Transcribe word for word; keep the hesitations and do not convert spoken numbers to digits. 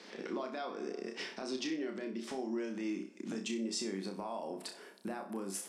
Like that, as a junior event before really the junior series evolved, that was